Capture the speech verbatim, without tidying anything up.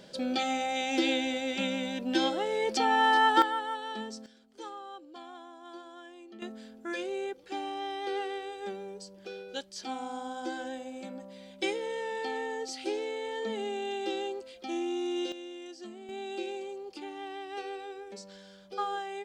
Midnight as the mind repairs, the time is healing, easing cares. I